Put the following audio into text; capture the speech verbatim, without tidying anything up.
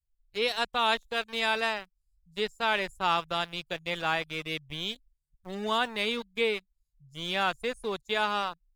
एह् हताश करने आह्‌ला ऐ जे साढ़े सावधानी कन्नै लाए गेदे बीऽ उ'आं नेईं उग्गे जि'यां असें सोचेआ हा।